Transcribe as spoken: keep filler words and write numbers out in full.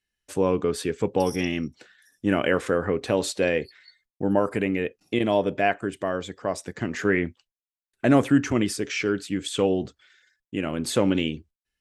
Buffalo, go see a football game, you know, airfare, hotel stay. We're marketing it in all the backers bars across the country. I know through twenty-six shirts, you've sold, you know, in so many